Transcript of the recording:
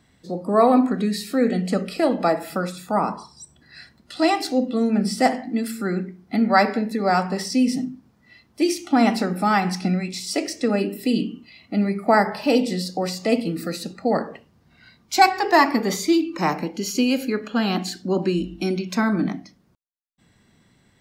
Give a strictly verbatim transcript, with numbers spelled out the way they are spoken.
will grow and produce fruit until killed by the first frost. The plants will bloom and set new fruit and ripen throughout the season. These plants or vines can reach six to eight feet and require cages or staking for support. Check the back of the seed packet to see if your plants will be indeterminate.